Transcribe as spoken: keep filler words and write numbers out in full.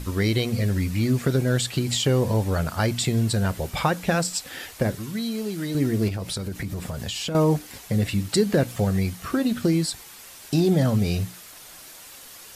rating and review for the Nurse Keith Show over on iTunes and Apple Podcasts. That really, really, really helps other people find the show. And if you did that for me, pretty please email me